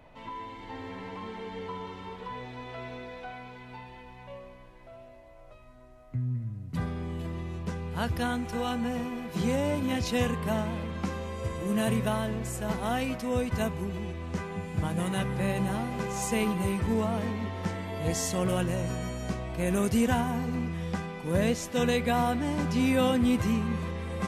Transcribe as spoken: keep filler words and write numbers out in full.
Accanto a me vieni a cercare una rivalsa ai tuoi tabù, ma non appena sei nei guai è solo a lei che lo dirai, questo legame di ogni dì